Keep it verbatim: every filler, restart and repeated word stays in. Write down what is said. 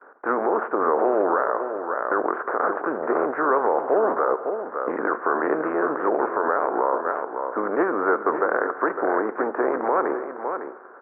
Through most of the whole route, there was constant danger of a holdup, either from Indians or from outlaws, who knew that the bag frequently contained money.